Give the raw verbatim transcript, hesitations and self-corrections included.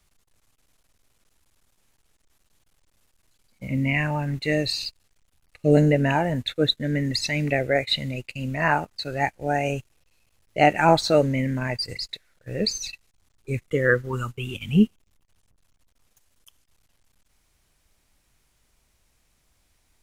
And now I'm just pulling them out and twisting them in the same direction they came out, so that way that also minimizes the frisk, if there will be any.